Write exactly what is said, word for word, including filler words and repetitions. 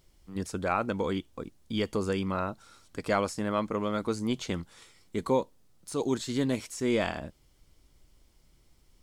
něco dát, nebo je to zajímá, tak já vlastně nemám problém jako s ničím. Jako, co určitě nechci je,